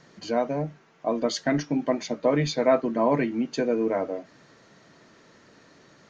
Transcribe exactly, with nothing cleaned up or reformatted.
El descans compensatori serà d'una hora i mitja de durada.